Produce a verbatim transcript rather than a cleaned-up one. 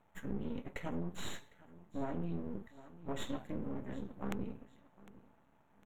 For me, accounts, mining was nothing more than mining.